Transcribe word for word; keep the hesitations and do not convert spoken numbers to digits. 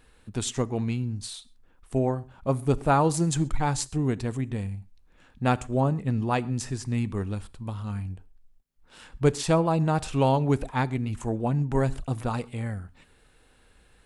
the struggle means, for of the thousands who pass through it every day, not one enlightens his neighbor left behind. But shall I not long with agony for one breath of thy air,